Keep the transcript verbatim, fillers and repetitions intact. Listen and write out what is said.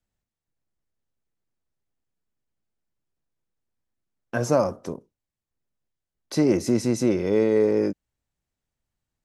Esatto. Sì, sì, sì, sì. E